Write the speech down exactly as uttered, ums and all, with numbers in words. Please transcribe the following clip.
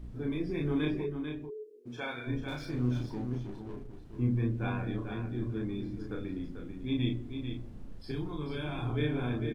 Tre mesi non è, non è cominciare le tasse, non si compie questo inventario entro i tre mesi stabiliti. Quindi, quindi se uno doveva avere